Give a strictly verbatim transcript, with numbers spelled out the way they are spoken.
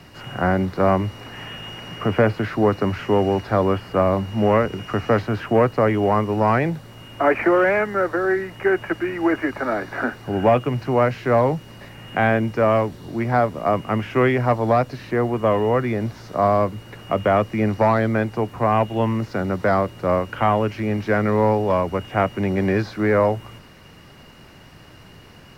And um, Professor Schwartz, I'm sure, will tell us uh, more. Professor Schwartz, are you on the line? I sure am. Uh, very good to be with you tonight. Well, welcome to our show. And uh, we have, um, I'm sure you have a lot to share with our audience uh, about the environmental problems and about uh, ecology in general, uh, what's happening in Israel.